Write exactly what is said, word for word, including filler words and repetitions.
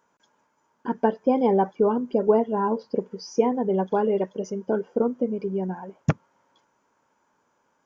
Appartiene alla più ampia guerra austro-prussiana della quale rappresentò il fronte meridionale.